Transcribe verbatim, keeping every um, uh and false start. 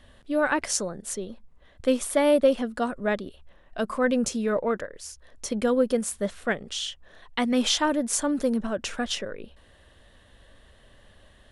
Your Excellency, they say they have got ready, according to your orders, to go against the French, and they shouted something about treachery.